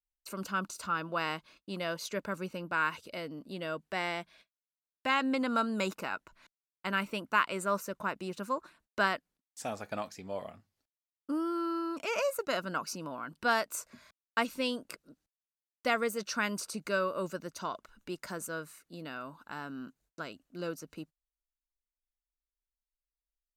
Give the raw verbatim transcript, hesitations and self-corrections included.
from time to time where, you know, strip everything back and, you know, bare, bare minimum makeup. And I think that is also quite beautiful. But sounds like an oxymoron. Mm, it is a bit of an oxymoron, but I think there is a trend to go over the top because of, you know, um, like loads of people.